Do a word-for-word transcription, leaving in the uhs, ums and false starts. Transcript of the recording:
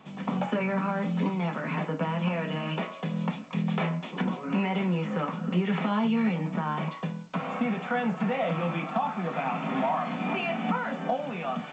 so your heart never has a bad hair day. Metamucil. Beautify your inside. See the trends today you'll be talking about tomorrow. See it first. Only on